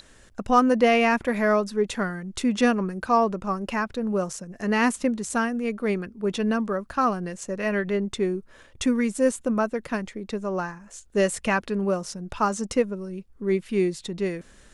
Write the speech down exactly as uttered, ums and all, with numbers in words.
Upon the day after Harold's return, two gentlemen called upon Captain Wilson and asked him to sign the agreement which a number of colonists had entered into to resist the mother country to the last. This Captain Wilson positively refused to do.